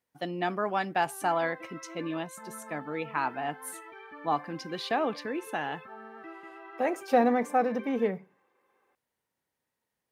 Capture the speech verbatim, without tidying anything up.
the number one bestseller, Continuous Discovery Habits. Welcome to the show, Teresa. Thanks, Jen. I'm excited to be here.